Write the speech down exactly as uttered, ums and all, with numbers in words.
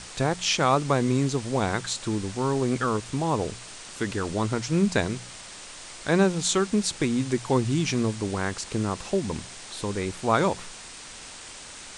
Attach shot by means of wax to the whirling Earth model, figure one hundred ten, and at a certain speed the cohesion of the wax cannot hold them, so they fly off.